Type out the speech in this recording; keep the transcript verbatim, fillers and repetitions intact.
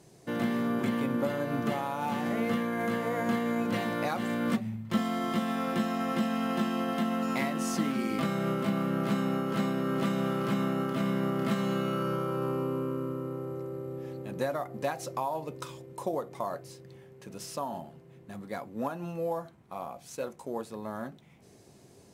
We can burn brighter than F and C. Now that are, that's all the chord parts to the song. Now we've got one more uh, set of chords to learn.